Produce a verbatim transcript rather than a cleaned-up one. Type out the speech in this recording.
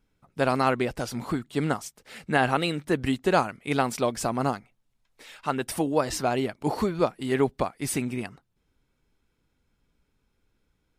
där han arbetar som sjukgymnast när han inte bryter arm i landslagssammanhang. Han är tvåa i Sverige och sjua i Europa i sin gren.